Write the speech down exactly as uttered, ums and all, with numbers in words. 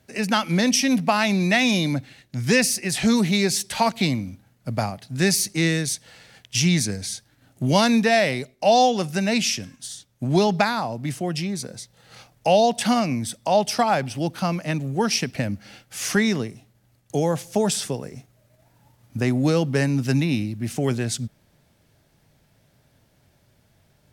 is not mentioned by name, this is who he is talking about. This is Jesus. One day, all of the nations will bow before Jesus. All tongues, all tribes will come and worship him freely or forcefully. They will bend the knee before this